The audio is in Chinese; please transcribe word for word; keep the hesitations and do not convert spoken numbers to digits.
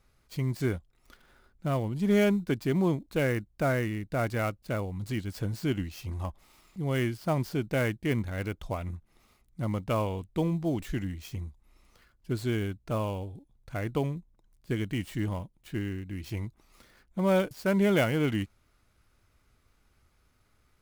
亲自。那我们今天的节目在带大家在我们自己的城市旅行哈，因为上次带电台的团，那么到东部去旅行，就是到台东这个地区哈去旅行。那么三天两夜的旅